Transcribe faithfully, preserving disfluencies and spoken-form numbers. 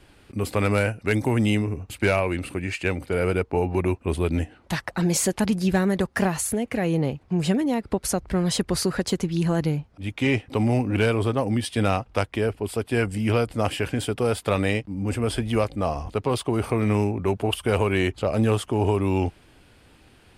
dostaneme venkovním spirálovým schodištěm, které vede po obvodu rozhledny. Tak a my se tady díváme do krásné krajiny. Můžeme nějak popsat pro naše posluchače ty výhledy? Díky tomu, kde je rozhledna umístěna, tak je v podstatě výhled na všechny světové strany. Můžeme se dívat na Tepelskou vrcholinu, Doupovské hory, třeba Andělskou horu.